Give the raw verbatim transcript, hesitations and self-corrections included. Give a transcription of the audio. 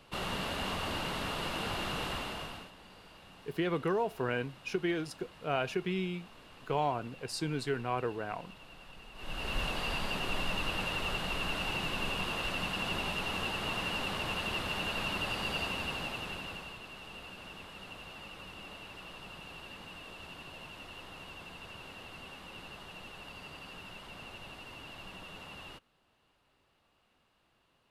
If you have a girlfriend, she'll be as uh, she'll be gone as soon as you're not around.